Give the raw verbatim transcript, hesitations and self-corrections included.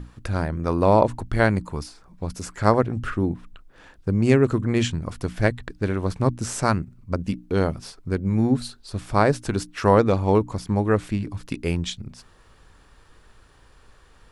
time the law of Copernicus was discovered and proved, the mere recognition of the fact that it was not the sun but the earth that moves sufficed to destroy the whole cosmography of the ancients.